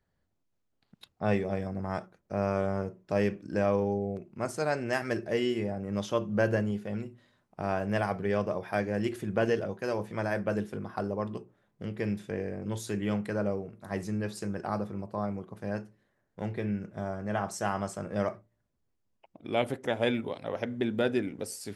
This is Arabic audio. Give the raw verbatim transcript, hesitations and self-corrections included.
ايوه ايوه انا معاك. آه طيب لو مثلا نعمل اي يعني نشاط بدني فاهمني، آه نلعب رياضة او حاجة ليك في البادل او كده، وفي ملاعب بادل في المحل برضو. ممكن في نص اليوم كده لو عايزين نفصل من القعدة في المطاعم والكافيهات، ممكن آه نلعب ساعة مثلا، ايه رأيك؟ لا، فكرة حلوة، انا بحب البادل بس